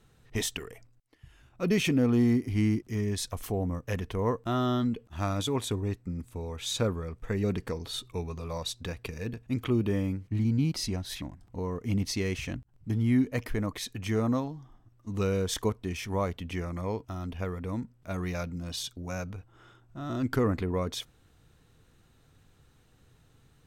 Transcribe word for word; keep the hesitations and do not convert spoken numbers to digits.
history. Additionally, he is a former editor and has also written for several periodicals over the last decade, including L'Initiation, or Initiation, the New Equinox Journal, the Scottish Rite Journal and Herodom, Ariadne's Web, and currently writes